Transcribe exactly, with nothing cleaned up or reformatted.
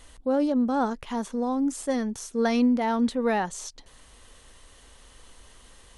William Buck has long since lain down to rest.